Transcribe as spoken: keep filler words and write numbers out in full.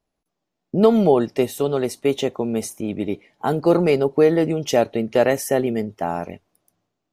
Non molte sono le specie commestibili, ancor meno quelle di un certo interesse alimentare.